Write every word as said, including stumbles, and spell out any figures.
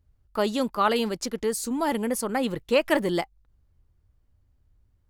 கையும் காலையும் வச்சுக்கிட்டு சும்மா இருங்கன்னு சொன்னா இவர் கேக்கறது இல்ல.